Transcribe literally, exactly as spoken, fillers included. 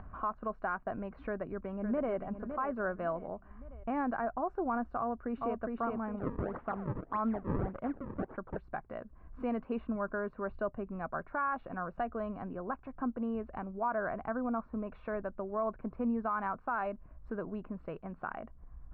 hospital staff that makes sure that you're being admitted and supplies are available. And I also want us to all appreciate the frontline workers from on the demand infrastructure perspective. Sanitation workers who are still picking up our trash and our recycling, and the electric companies and water and everyone else who makes sure that the world continues on outside so that we can stay inside.